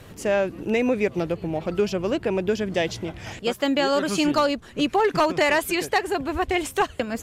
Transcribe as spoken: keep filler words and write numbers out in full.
Це неймовірна допомога, дуже велика, ми дуже вдячні. Jestem Białorusinką i, i Polką teraz już tak z obywatelstwa.